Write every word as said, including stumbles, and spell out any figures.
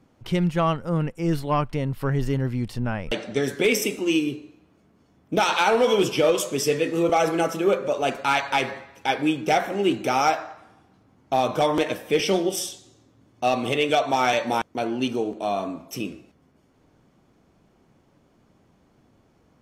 Kim Jong-un is locked in for his interview tonight. Like, there's basically, no, I don't know if it was Joe specifically who advised me not to do it, but like I, I, I we definitely got uh, government officials um, hitting up my my my legal um, team.